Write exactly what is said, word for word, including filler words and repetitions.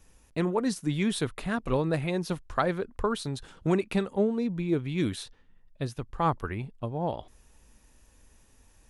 And what is the use of capital in the hands of private persons when it can only be of use as the property of all?